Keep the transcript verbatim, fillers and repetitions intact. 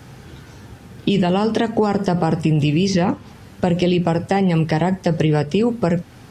i de l'altra quarta part indivisa perquè li pertany amb caràcter privatiu per